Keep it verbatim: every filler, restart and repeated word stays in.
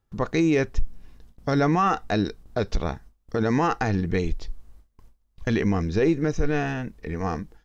بقية علماء الأترة، علماء أهل البيت، الإمام زيد مثلا، الإمام